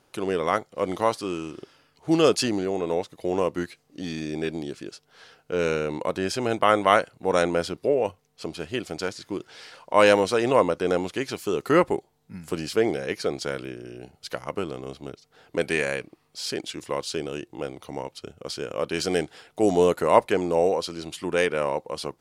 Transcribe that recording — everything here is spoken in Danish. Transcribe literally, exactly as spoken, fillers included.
kilometer lang, og den kostede et hundrede og ti millioner norske kroner at bygge i nitten niogfirs. Øhm, og det er simpelthen bare en vej, hvor der er en masse broer, som ser helt fantastisk ud. Og jeg må så indrømme, at den er måske ikke så fed at køre på, mm. fordi svingene er ikke sådan særlig skarpe eller noget som helst. Men det er en sindssygt flot sceneri, man kommer op til og ser. Og det er sådan en god måde at køre op gennem Norge, og så ligesom slutte af derop, og så